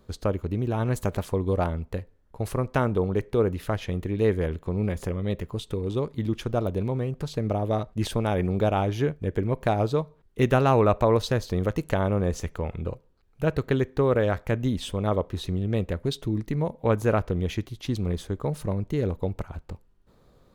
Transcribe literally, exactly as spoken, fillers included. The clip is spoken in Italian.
storico di Milano è stata folgorante. Confrontando un lettore di fascia entry level con uno estremamente costoso, il Lucio Dalla del momento sembrava di suonare in un garage nel primo caso e dall'aula Paolo sesto in Vaticano nel secondo. Dato che il lettore acca di suonava più similmente a quest'ultimo, ho azzerato il mio scetticismo nei suoi confronti e l'ho comprato.